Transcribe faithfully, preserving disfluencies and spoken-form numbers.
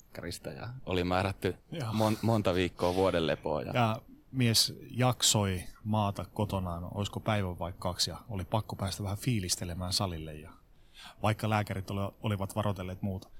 telkkarista ja oli määrätty mon, monta viikkoa vuoden lepoa. Ja... ja mies jaksoi maata kotonaan, olisiko päivän vai kaksi, ja oli pakko päästä vähän fiilistelemään salille. Ja vaikka lääkärit olivat varoitelleet muuta.